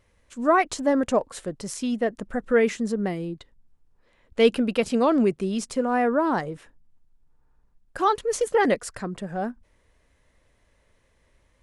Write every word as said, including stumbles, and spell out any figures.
Write to them at Oxford to see that the preparations are made. They can be getting on with these till I arrive. Can't Missus Lennox come to her?